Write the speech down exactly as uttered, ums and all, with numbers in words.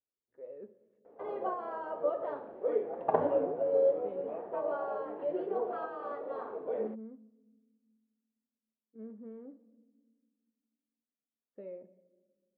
Ujú, ujú, sí.